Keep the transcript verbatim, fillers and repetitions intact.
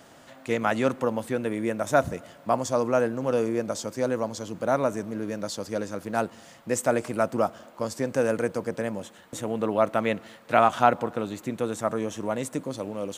que mayor promoción de viviendas hace. Vamos a doblar el número de viviendas sociales, vamos a superar las diez mil viviendas sociales al final de esta legislatura, consciente del reto que tenemos. En segundo lugar, también trabajar porque los distintos desarrollos urbanísticos, algunos de los